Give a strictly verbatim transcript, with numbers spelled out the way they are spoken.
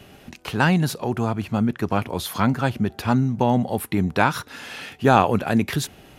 Ein kleines Auto habe ich mal mitgebracht aus Frankreich mit Tannenbaum auf dem Dach. Ja, und eine Christ